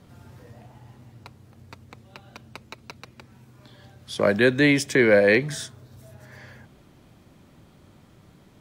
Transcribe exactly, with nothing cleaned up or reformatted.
So I did these two eggs.